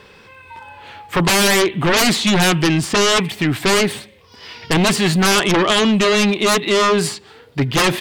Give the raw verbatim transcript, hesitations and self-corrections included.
For by grace you have been saved through faith, and this is not your own doing, it is the gift